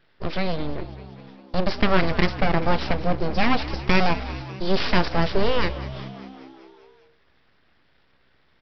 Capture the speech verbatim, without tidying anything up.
Удивление. И без того непростые рабочие будни девочки стали еще сложнее.